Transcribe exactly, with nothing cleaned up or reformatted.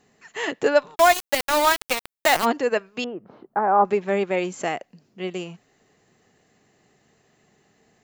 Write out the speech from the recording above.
to the point that no one can step onto the beach. I- I'll be very, very sad, really.